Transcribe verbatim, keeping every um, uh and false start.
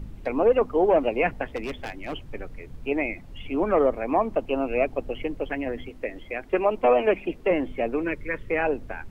El modelo que hubo en realidad hasta hace diez años, pero que tiene, si uno lo remonta, tiene en realidad cuatrocientos años de existencia, se montaba en la existencia de una clase alta